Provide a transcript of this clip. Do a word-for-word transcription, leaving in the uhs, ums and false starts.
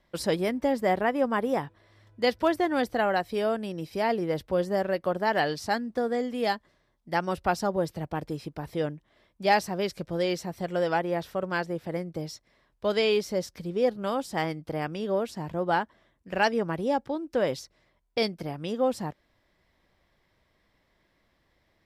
Los oyentes de Radio María, después de nuestra oración inicial y después de recordar al Santo del Día, damos paso a vuestra participación. Ya sabéis que podéis hacerlo de varias formas diferentes. Podéis escribirnos a entreamigos arroba radiomaria punto es, entreamigos arroba